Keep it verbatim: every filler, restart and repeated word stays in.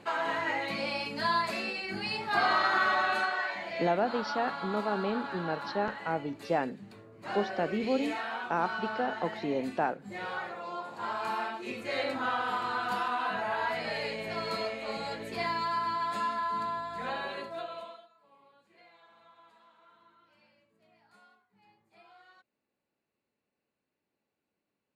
La va deixar novament i marxà a Abidjan, Costa d'Ivori, a Àfrica Occidental.